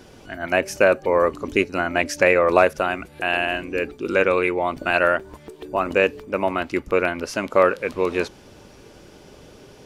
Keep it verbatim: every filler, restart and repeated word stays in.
in the next step or completed in the next day or lifetime, and it literally won't matter one bit. The moment you put in the SIM card, it will just